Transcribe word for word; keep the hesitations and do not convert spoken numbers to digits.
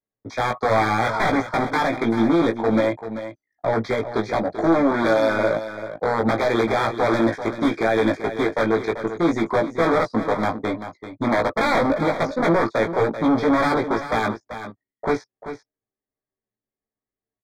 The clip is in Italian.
diciamo, a, a ristampiare anche il vinile come, come oggetto, diciamo, cool, eh, o magari legato all'N F T, che ha l'N F T e poi l'oggetto fisico, e allora sono tornati di moda. Però mi appassiona molto, ecco, in generale questa, questa